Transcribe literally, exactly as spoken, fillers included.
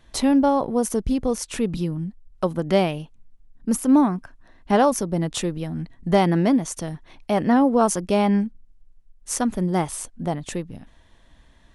Turnbull was the People's Tribune of the day. Mister Monk had also been a tribune, then a minister, and now was again something less than a tribune.